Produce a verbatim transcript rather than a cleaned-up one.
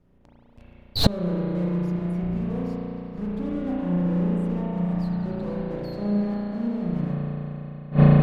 Solo los sensitivos requieren la convivencia en asunto de persona y